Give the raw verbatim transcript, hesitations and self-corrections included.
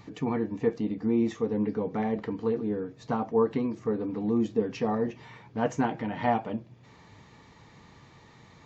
two hundred fifty degrees for them to go bad completely or stop working, for them to lose their charge. That's not going to happen.